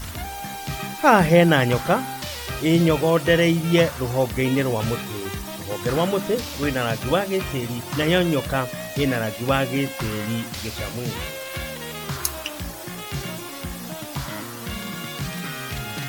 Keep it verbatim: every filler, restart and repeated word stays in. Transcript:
Haha hena nyoka inyogondereirie ruhonge-ini rwa muti. Ruhonge rwa muti rwina rangi wa gitiri, nayo nyoka ina rangi wa gitiri gicamu.